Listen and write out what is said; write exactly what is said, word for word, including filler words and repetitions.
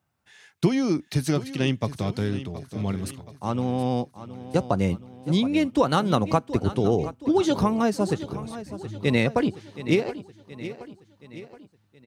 どういう哲学的なインパクトを与えると思われますか？あのー、やっぱね、人間とは何なのかってことをもう一度考えさせてくれます。でね、やっぱり エーアイ